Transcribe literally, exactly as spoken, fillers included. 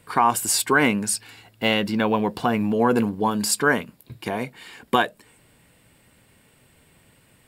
across the strings, and you know, when we're playing more than one string, okay? But